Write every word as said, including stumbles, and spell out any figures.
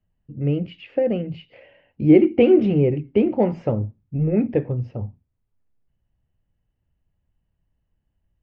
mente diferente. E ele tem dinheiro, ele tem condição, muita condição.